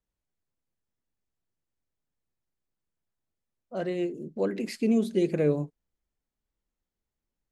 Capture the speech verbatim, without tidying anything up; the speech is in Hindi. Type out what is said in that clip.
अरे, पॉलिटिक्स की न्यूज़ देख रहे हो?